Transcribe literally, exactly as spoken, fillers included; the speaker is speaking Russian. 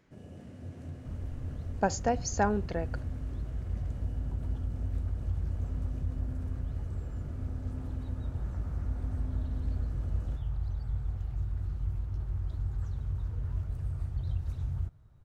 Поставь саундтрек.